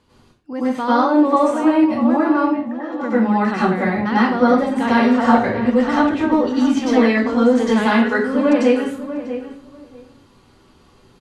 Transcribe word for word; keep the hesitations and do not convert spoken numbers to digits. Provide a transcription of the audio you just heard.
With fall in full swing and more moments for more comfort, Mack Weldon's got you covered with comfortable, easy-to-layer clothes designed for cooler days